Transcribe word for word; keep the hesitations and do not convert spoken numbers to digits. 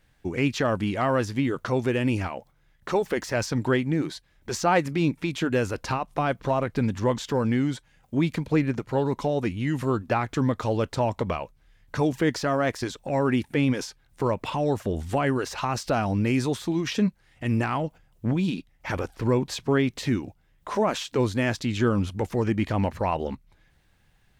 H R V, R S V, or COVID anyhow. Cofix has some great news. Besides being featured as a top five product in the drugstore news, we completed the protocol that you've heard Doctor McCullough talk about. Cofix R X is already famous for a powerful virus-hostile nasal solution, and now we have a throat spray too. Crush those nasty germs before they become a problem.